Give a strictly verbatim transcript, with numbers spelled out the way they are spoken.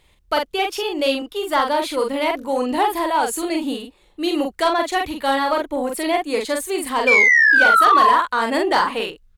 पत्त्याची नेमकी जागा शोधण्यात गोंधळ झाला असूनही मी मुक्कामाच्या ठिकाणावर पोहोचण्यात यशस्वी झालो याचा मला आनंद आहे.